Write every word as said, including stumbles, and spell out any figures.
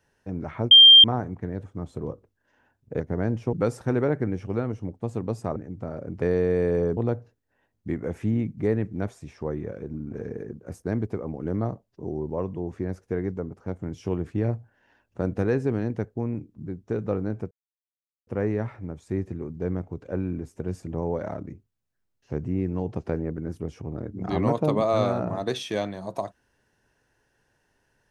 ان حالته مع امكانياته في نفس الوقت. آه، كمان شغل، بس خلي بالك ان شغلنا مش مقتصر بس على انت انت آه، شغلك بيبقى فيه جانب نفسي شويه. ال- الاسنان بتبقى مؤلمه، وبرضه في ناس كتيره جدا بتخاف من الشغل فيها. فانت لازم ان انت تكون بتقدر ان انت تريح نفسيه اللي قدامك وتقلل الاسترس اللي هو واقع عليه. فدي نقطه تانية بالنسبه لشغلنا دي نقطة عامه. بقى، انا معلش يعني أقطعك.